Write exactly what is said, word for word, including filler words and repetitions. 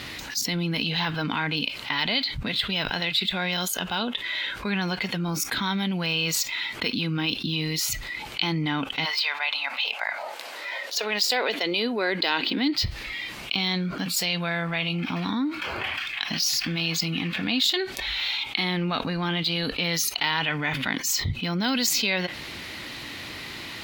assuming that you have them already added, which we have other tutorials about, we're going to look at the most common ways that you might use EndNote as you're writing your paper. So we're going to start with a new Word document, and let's say we're writing along this amazing information, and what we want to do is add a reference. You'll notice here that